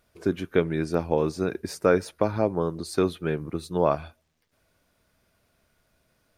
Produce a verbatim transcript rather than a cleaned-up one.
garota de camisa rosa está esparramando seus membros no ar.